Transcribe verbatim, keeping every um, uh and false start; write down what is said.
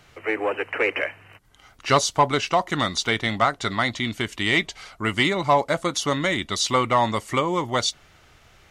It was a traitor. Just published documents dating back to nineteen fifty-eight reveal how efforts were made to slow down the flow of West